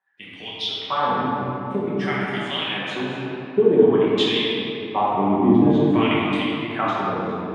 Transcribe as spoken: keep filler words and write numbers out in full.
The importance of planning, keeping track of your finances, building a winning team, marketing your business and finding continual customers.